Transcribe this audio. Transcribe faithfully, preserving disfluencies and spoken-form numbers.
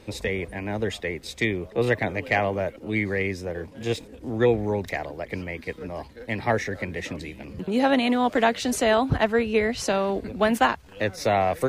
state and other states too. Those are kind of the cattle that we raise that are just real world cattle that can make it in, the, in harsher conditions even. You have an annual production sale every year, so when's that? It's uh, first